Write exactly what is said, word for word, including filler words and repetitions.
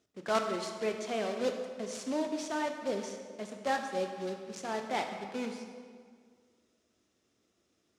The gobbler's spread tail looked as small beside this as a dove's egg would beside that of a goose.